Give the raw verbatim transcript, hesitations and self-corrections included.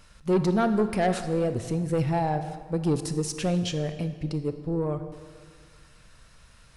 They do not look carefully at the things they have, but give to the stranger and pity the poor.